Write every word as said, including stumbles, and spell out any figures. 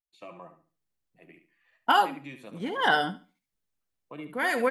summer, maybe. Oh, maybe do something. Yeah. What do you? Great. Where